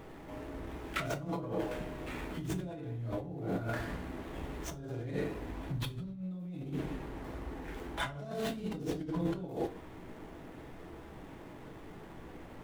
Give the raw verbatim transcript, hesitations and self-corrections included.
その頃イスラエルには王がなく、それぞれ自分の目に正しいとすることを